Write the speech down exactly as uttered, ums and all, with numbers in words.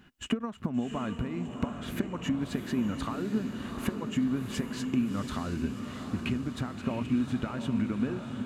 Støt os på MobilePay, box femogtyve seks enogtredive, femogtyve seks enogtredive. Et kæmpe tak skal også lyde til dig, som lytter med.